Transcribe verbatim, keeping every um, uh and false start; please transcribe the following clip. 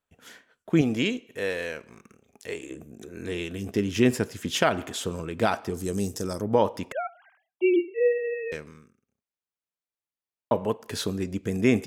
Quindi, ehm, ehm, le le intelligenze artificiali che sono legate ovviamente alla robotica, e ehm robot che son dei dipendenti